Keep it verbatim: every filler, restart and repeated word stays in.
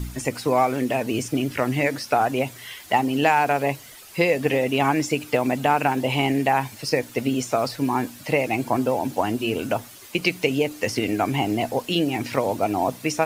sexualundervisning från högstadiet där min lärare högröd i ansiktet och med darrande händer försökte visa oss hur man trär en kondom på en dildo. Vi tyckte jättesynd om henne och ingen frågade något. Vi satt